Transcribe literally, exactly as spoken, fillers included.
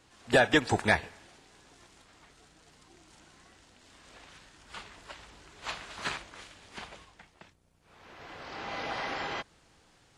và vâng phục Ngài.